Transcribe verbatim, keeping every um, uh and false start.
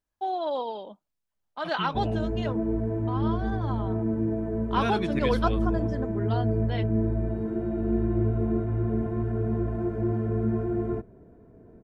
오. 아, 근데 악어 등이, 아, 악어 한라름이 등이 되게 좋아서. 올라타는지는 몰랐는데,